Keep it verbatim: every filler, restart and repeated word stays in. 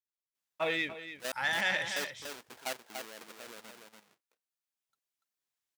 طيب عاش.